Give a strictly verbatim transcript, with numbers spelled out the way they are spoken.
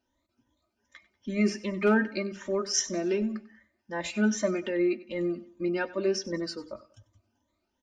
He is interred in Fort Snelling National Cemetery in Minneapolis, Minnesota.